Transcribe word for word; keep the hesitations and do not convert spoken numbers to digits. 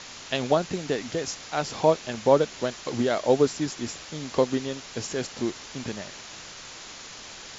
And one thing that gets us hot and bothered when we are overseas is inconvenient access to internet.